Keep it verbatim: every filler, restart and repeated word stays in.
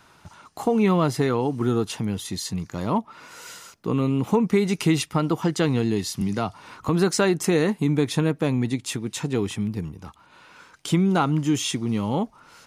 콩 이용하세요. 무료로 참여할 수 있으니까요. 또는 홈페이지 게시판도 활짝 열려 있습니다. 검색 사이트에 인백션의 백뮤직 치고 찾아오시면 됩니다. 김남주 씨군요.